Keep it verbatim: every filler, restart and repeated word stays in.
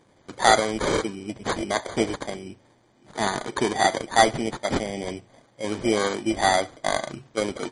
the pattern could be, you can see massachusetts, and uh, it could have a hygiene expression, and over here you have um, vertebrate